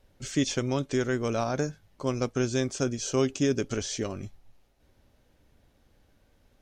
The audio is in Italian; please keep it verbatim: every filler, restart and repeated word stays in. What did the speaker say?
Superficie molto irregolare, con la presenza di solchi e depressioni.